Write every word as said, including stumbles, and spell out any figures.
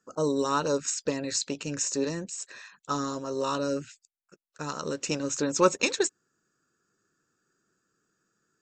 a lot of Spanish-speaking students, um, a lot of uh, Latino students. What's interesting,